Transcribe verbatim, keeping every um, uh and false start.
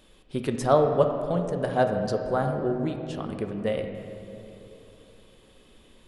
He can tell what point in the heavens a planet will reach on a given day.